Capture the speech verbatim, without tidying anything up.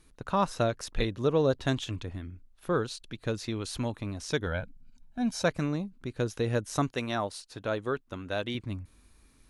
The Cossacks paid little attention to him, first because he was smoking a cigarette, and secondly because they had something else to divert them that evening.